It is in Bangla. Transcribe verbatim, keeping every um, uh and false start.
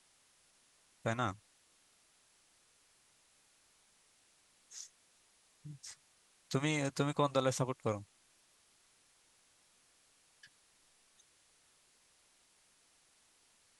তাই না? তুমি তুমি কোন দলে সাপোর্ট করো?